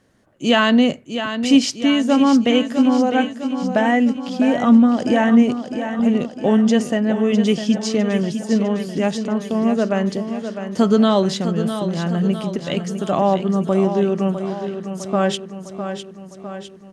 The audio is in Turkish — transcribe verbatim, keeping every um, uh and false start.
Yani piştiği zaman bacon olarak belki, ama yani hani onca sene boyunca hiç yememişsin. O yaştan sonra da bence tadına alışamıyorsun yani. Hani gidip ekstra aa buna bayılıyorum sipariş